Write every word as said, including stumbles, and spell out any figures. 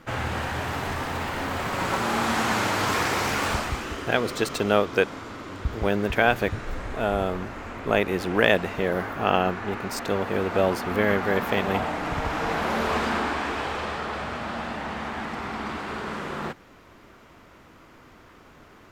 That was just to note that when the traffic um, light is red here, um, you can still hear the bells very, very faintly.